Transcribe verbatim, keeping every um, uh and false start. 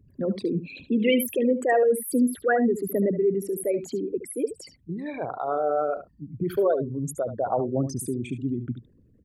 Okay. Idris, can you tell us since when the Sustainability Society exists? Yeah, uh, before I even start that, I want to say we should give a big